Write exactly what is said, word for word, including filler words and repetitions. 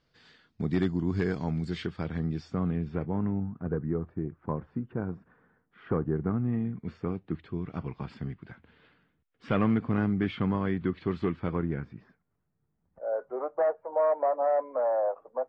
مدیر گروه آموزش فرهنگستان زبان و ادبیات فارسی که از شاگردان استاد دکتر ابوالقاسمی بودند. سلام میکنم به شما آقای دکتر ذوالفقاری عزیز. درود بر شما. من هم خدمت